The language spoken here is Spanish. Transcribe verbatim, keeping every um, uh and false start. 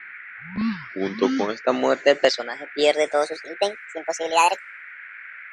Junto con esta muerte el personaje pierde todos sus ítems sin posibilidad de recuperación.